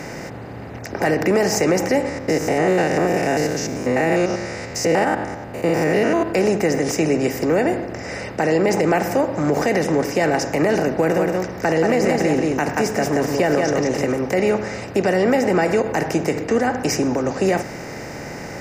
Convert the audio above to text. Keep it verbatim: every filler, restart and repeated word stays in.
Para el primer semestre será en febrero élites del siglo diecinueve. Para el mes de marzo, mujeres murcianas en el recuerdo. Para el mes de abril, artistas murcianos en el cementerio. Y para el mes de mayo, arquitectura y simbología.